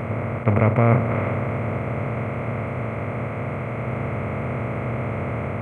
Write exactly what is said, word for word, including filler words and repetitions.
beberapa